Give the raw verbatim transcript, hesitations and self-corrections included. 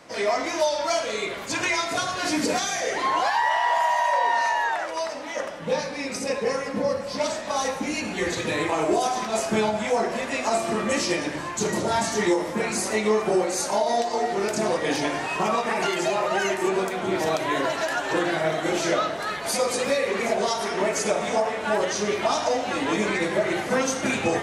Are you all ready to be on television today? That being said, very important, just by being here today, by watching us film, you are giving us permission to plaster your face and your voice all over the television. I'm looking at these, a lot of very good-looking people out here. We're going to have a good show. So today, we have lots of great stuff. You are in for a treat. Not only will you be the very first people